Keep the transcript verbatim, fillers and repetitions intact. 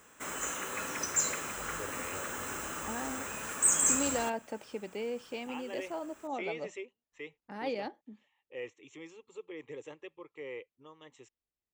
Ah, similar a ChatGPT, Gemini, ¿de Ándale. esa dónde estamos Sí, sí, hablando? sí, sí, Ah, justo. ¿ya? Este, y se me hizo súper, superinteresante porque, no manches.